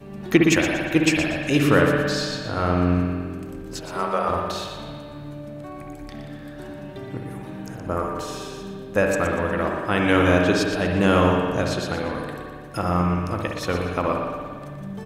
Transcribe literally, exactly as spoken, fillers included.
Good chat, good chat. A for efforts. Um, so how about... How about... That's not gonna work at all. I know that just... I know that's just not gonna work. Um, okay, so how about...